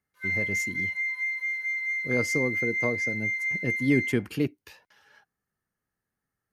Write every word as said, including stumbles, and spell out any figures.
heresi. Och jag såg för ett tag sedan ett, ett YouTube-klipp